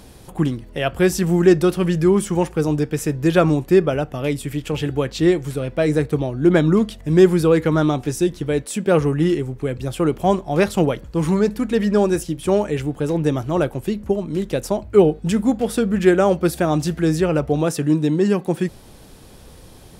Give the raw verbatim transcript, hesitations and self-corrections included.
cooling. Et après, si vous voulez d'autres vidéos, souvent je présente des P C déjà montés, bah là pareil, il suffit de changer le boîtier, vous aurez pas exactement le même look, mais vous aurez quand même un P C qui va être super joli et vous pouvez bien sûr le prendre en version white. Donc je vous mets toutes les vidéos en description et je vous présente dès maintenant la config pour mille quatre cents euros. Du coup, pour ce budget là, on peut se faire un petit plaisir. Là pour moi, c'est l'une des meilleures configs